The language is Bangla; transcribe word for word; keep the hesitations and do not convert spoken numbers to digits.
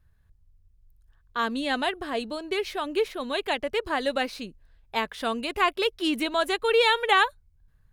আমি আমার ভাইবোনদের সঙ্গে সময় কাটাতে ভালোবাসি। একসঙ্গে থাকলে কি যে মজা করি আমরা!